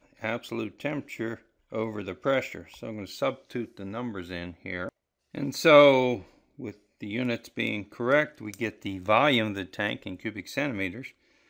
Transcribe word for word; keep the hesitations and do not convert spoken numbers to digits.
absolute temperature over the pressure. So I'm going to substitute the numbers in here. And so with the units being correct, we get the volume of the tank in cubic centimeters.